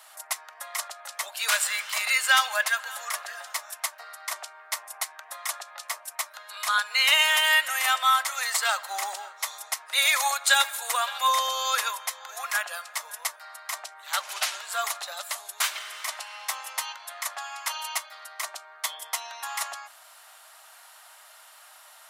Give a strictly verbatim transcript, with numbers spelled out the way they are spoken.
Ukiwasikiliza watakuvuruga. Maneno ya maadui zako ni uchafu wa moyo, una dampo ya kutunza uchafu.